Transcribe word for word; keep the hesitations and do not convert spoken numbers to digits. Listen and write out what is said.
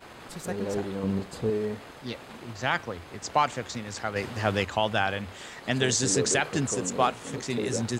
Two seconds. Loading on the two. Yeah, exactly. It's spot fixing is how they how they call that, and and there's this acceptance that spot fixing isn't